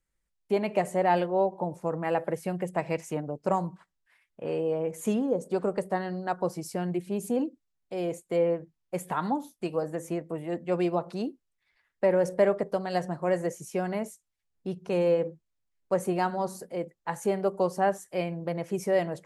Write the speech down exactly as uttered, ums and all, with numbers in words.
tiene que hacer algo conforme a la presión que está ejerciendo Trump. Eh, sí, es, yo creo que están en una posición difícil. Este, estamos, digo, es decir, pues yo, yo vivo aquí, pero espero que tomen las mejores decisiones y que pues sigamos eh, haciendo cosas en beneficio de nuestro